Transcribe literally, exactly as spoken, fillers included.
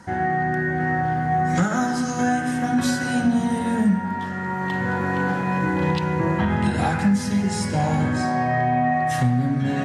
I can see the stars from the